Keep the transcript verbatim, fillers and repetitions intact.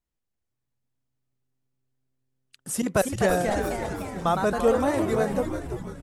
Sì, perché, ma perché ormai è diventato